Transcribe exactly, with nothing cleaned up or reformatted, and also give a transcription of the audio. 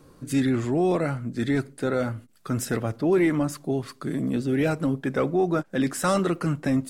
дирижера, директора консерватории Московской, незаурядного педагога Александра Константиновича